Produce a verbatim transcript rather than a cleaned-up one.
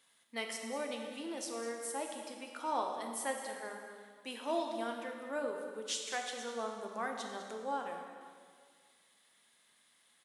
Next morning Venus ordered Psyche to be called, and said to her, "Behold yonder grove, which stretches along the margin of the water.